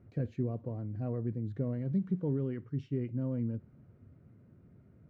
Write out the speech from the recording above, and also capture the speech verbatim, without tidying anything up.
catch you up on how everything's going. I think people really appreciate knowing that